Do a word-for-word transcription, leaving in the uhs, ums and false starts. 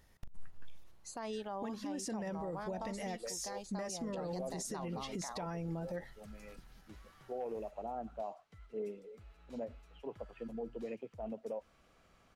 When he was a member of Weapon X, Mesmeril visited his dying mother.